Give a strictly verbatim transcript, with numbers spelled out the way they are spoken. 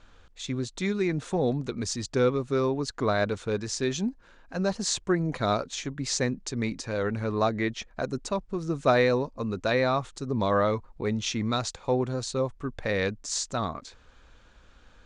She was duly informed that Missus d'Urberville was glad of her decision, and that a spring cart should be sent to meet her and her luggage at the top of the vale on the day after the morrow, when she must hold herself prepared to start.